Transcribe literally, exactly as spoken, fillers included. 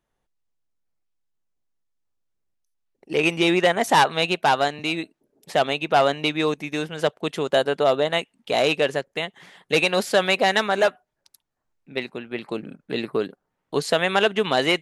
लेकिन ये भी था ना, समय की पाबंदी, समय की पाबंदी भी होती थी उसमें, सब कुछ होता था, तो अब है ना क्या ही कर सकते हैं। लेकिन उस समय का है ना मतलब, बिल्कुल बिल्कुल बिल्कुल, उस समय मतलब जो मजे